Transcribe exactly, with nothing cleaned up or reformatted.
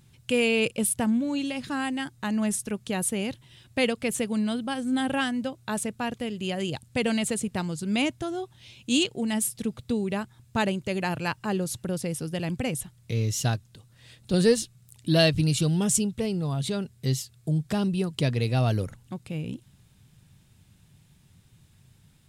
que está muy lejana a nuestro quehacer, pero que según nos vas narrando hace parte del día a día. Pero necesitamos método y una estructura para integrarla a los procesos de la empresa. Exacto. Entonces, la definición más simple de innovación es un cambio que agrega valor. Ok.